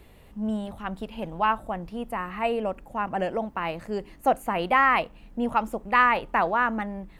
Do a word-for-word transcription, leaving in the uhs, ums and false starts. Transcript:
มีความคิดเห็นว่าควรที่จะให้ลดความ alert ลงไปคือสดใสได้มีความสุขได้แต่ว่ามัน